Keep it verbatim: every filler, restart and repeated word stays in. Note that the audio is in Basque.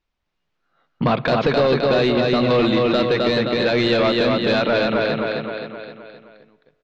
Markatzeko gai izango litzatekeen eragile baten beharra genuke.